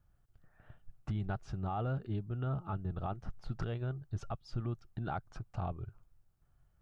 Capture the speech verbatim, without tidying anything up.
Die nationale Ebene an den Rand zu drängen, ist absolut inakzeptabel.